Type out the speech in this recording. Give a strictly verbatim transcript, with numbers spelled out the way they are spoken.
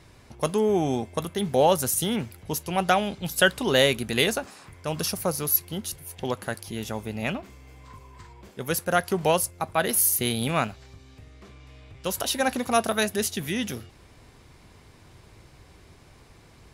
Quando, quando tem boss assim, costuma dar um, um certo lag, beleza? Então deixa eu fazer o seguinte, vou colocar aqui já o veneno. Eu vou esperar aqui o boss aparecer, hein, mano. Então se tá chegando aqui no canal através deste vídeo,